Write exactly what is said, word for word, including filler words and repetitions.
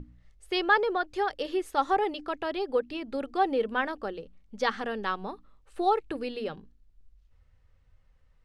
ସେମାନେ ମଧ୍ୟ ଏହି ସହର ନିକଟରେ ଗୋଟିଏ ଦୁର୍ଗ ନିର୍ମାଣ କଲେ, ଯାହାର ନାମ ଫୋର୍ଟ ୱିଲିୟମ୍ ।